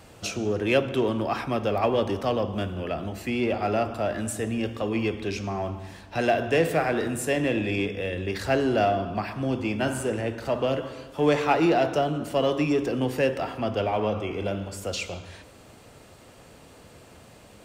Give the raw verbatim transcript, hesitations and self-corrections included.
شور يبدو أنه أحمد العوضي طلب منه لأنه في علاقة إنسانية قوية بتجمعهم. هلأ الدافع الإنساني اللي اللي خلى محمود ينزل هيك خبر هو حقيقة فرضية أنه فات أحمد العوضي إلى المستشفى.